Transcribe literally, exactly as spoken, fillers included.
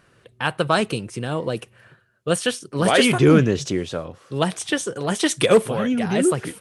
at the Vikings, you know, like let's just let's Why just are you fucking, doing this to yourself? Let's just let's just go for Why it, guys. Like